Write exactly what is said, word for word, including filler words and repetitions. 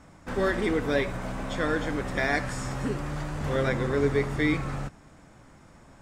He would like charge him a tax or like a really big fee.